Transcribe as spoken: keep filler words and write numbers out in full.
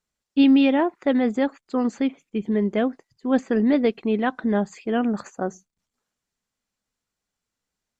Imir-a, tamaziɣt d tunṣibt di tmendawt tettwaselmad akken ilaq neɣ s kra n lexṣaṣ.